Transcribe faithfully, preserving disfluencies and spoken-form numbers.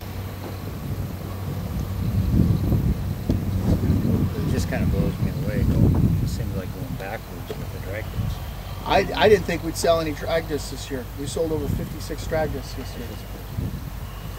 It just kind of blows me away. It seems like going backwards with the tractors. I, I didn't think we'd sell any tractors this year. We sold over fifty-six tractors this year.